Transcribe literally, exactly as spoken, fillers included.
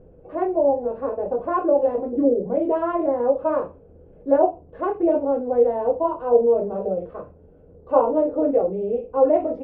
แค่งงอะค่ะแต่สภาพโรงแรมมันอยู่ไม่ได้แล้วค่ะแล้วถ้าเตรียมเงินไว้แล้วก็เอาเงินมาเลยค่ะขอเงินคืนเดี๋ยวนี้เอาเลขบัญชี